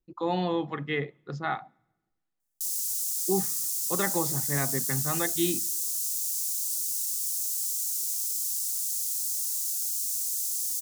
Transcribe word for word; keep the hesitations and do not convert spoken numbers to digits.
incómodo porque, o sea, uff, otra cosa, espérate, pensando aquí,